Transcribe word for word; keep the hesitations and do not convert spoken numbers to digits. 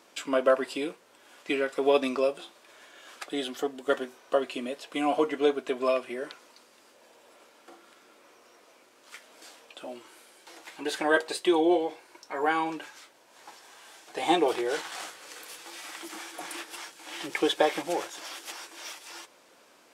for my barbecue. These are like the welding gloves. I use them for grabbing barbecue mitts. But you don't hold your blade with the glove here. So I'm just going to wrap the steel wool around the handle here and twist back and forth.